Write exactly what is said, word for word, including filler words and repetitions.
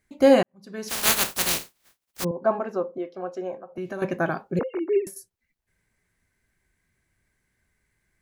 て、モチベーションが上がったり、そう、頑張るぞっていう気持ちになっていただけたら嬉しいです。